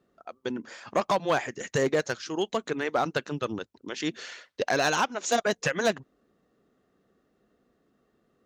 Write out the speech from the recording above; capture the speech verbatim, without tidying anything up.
من رقم واحد احتياجاتك شروطك ان يبقى عندك انترنت، ماشي. الالعاب نفسها بقت تعمل لك